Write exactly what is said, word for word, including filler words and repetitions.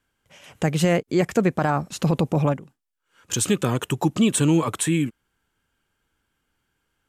Takže jak to vypadá z tohoto pohledu? Přesně tak, tu kupní cenu akcí